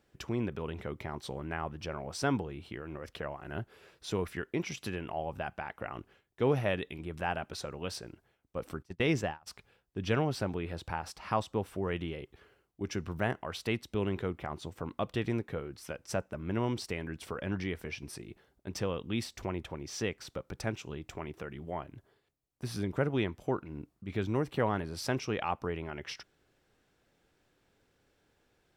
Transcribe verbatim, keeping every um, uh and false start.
between the Building Code Council and now the General Assembly here in North Carolina. So if you're interested in all of that background, go ahead and give that episode a listen. But for today's ask, the General Assembly has passed House Bill four eighty-eight, which would prevent our state's Building Code Council from updating the codes that set the minimum standards for energy efficiency until at least twenty twenty-six, but potentially twenty thirty-one. This is incredibly important because North Carolina is essentially operating on extreme